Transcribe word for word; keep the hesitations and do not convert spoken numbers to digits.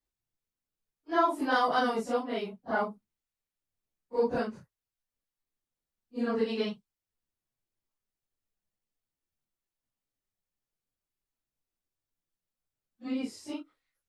Não, o final... Ah, não, esse é o meio. Tá. Voltando. E não tem ninguém. Isso, sim.